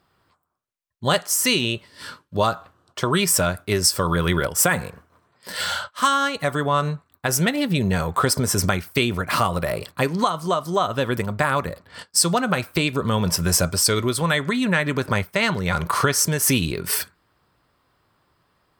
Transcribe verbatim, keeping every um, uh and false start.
Let's see what Teresa is for really real saying. Hi, everyone. As many of you know, Christmas is my favorite holiday. I love, love, love everything about it. So one of my favorite moments of this episode was when I reunited with my family on Christmas Eve.